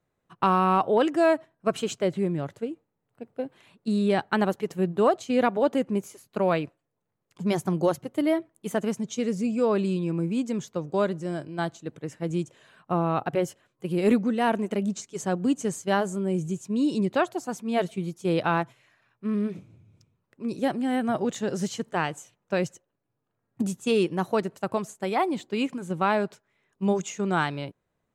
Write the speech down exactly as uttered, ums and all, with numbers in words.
А Ольга вообще считает ее мертвой, как бы. И она воспитывает дочь и работает медсестрой в местном госпитале. И, соответственно, через ее линию мы видим, что в городе начали происходить э, опять такие регулярные трагические события, связанные с детьми. И не то, что со смертью детей, а... М- я, мне, наверное, лучше зачитать. То есть детей находят в таком состоянии, что их называют молчунами.